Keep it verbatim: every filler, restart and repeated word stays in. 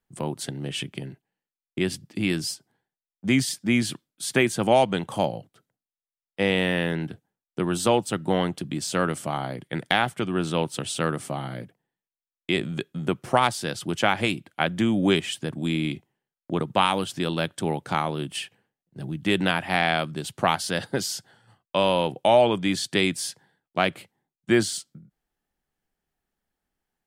votes in Michigan. He is, he is, these, these states have all been called, and the results are going to be certified. And after the results are certified, it, the process, which I hate, I do wish that we would abolish the Electoral College, that we did not have this process of all of these states, like this,